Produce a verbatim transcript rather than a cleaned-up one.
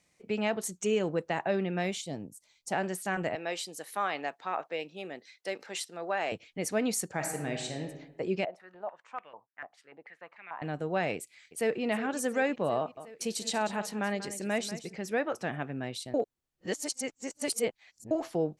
being able to deal with their own emotions, to understand that emotions are fine, they're part of being human, don't push them away. And it's when you suppress emotions that you get into a lot of trouble, actually, because they come out in other ways. So, you know, how does a robot teach a child how to manage its emotions? Because robots don't have emotions. It's awful.